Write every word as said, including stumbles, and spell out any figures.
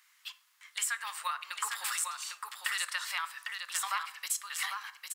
Les soldats envoient une GoPro frisbee. Le docteur fait un vœu. Ils embarquent des petits pots de crème.